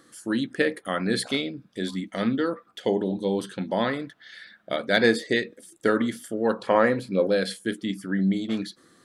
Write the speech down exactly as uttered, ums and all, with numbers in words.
free pick on this game is the under total goals combined. Uh, that has hit thirty-four times in the last fifty-three meetings